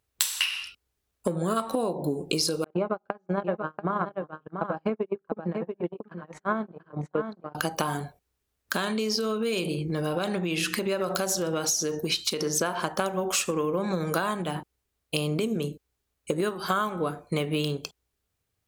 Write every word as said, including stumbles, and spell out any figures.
Omwaka ogu eizooba ry'abakazi naribaha ebiri kataano kandi eizooba eri nibaba nibaijuka ebi abakazi babaasize kuhikiriza hatariho kushorora omu nganda, endimi, eby'obuhangwa n'ebindi.